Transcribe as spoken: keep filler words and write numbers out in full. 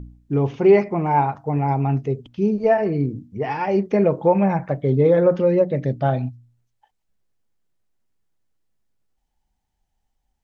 lo fríes con la, con la mantequilla y ya ahí te lo comes hasta que llegue el otro día que te paguen.